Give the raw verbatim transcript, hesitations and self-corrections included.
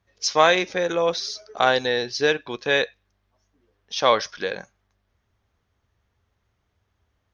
zweifellos eine sehr gute Schauspielerin.